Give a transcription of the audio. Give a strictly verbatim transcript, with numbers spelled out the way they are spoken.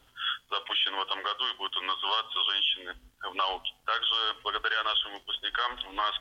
запущен в этом году, и будет он называться «Женщины в науке». Также благодаря нашим выпускникам у нас